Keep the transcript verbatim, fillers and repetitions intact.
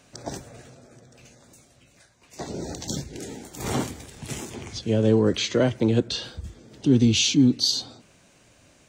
So yeah, they were extracting it through these chutes.